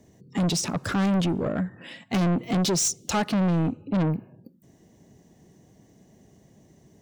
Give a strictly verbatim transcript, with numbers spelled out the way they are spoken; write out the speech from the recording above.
and just how kind you were, and, and just talking to me, you know,